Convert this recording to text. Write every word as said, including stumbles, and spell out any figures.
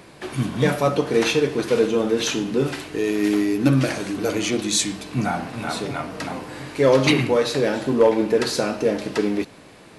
mm-hmm. e ha fatto crescere questa regione del sud, eh, la regione del sud, no, no, sì. no, no. che oggi può essere anche un luogo interessante anche per investire.